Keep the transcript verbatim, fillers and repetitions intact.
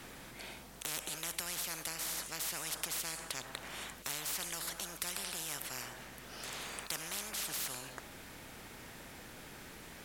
Erinnert euch an das, was er euch gesagt hat, als er noch in Galiläa war. Der Menschensohn